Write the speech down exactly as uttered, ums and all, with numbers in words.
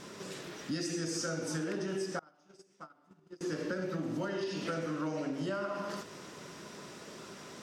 este să înțelegeți că acest partid este pentru voi și pentru România